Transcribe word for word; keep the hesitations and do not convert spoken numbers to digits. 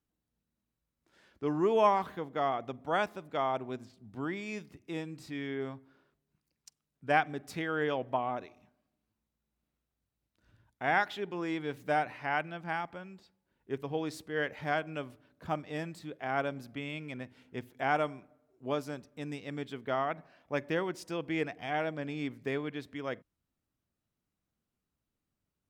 The Ruach of God, the breath of God, was breathed into that material body. I actually believe if that hadn't have happened, if the Holy Spirit hadn't have come into Adam's being, and if Adam wasn't in the image of God, like there would still be an Adam and Eve. They would just be like